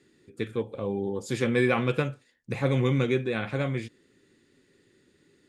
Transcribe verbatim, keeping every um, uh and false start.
التيك توك او السوشيال ميديا دي عامه، دي حاجه مهمه جدا، يعني حاجه مش